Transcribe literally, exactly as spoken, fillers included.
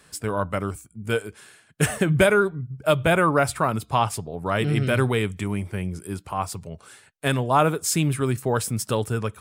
There are better th- the better a better restaurant is possible, right? Mm-hmm. A better way of doing things is possible. And a lot of it seems really forced and stilted. Like